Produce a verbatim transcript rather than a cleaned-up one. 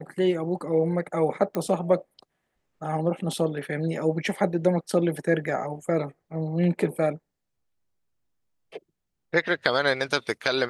بتلاقي ابوك او امك او حتى صاحبك، آه، هنروح نصلي فاهمني، او بتشوف حد قدامك تصلي فترجع، او فعلا أو ممكن فعلا. فكرة كمان ان انت بتتكلم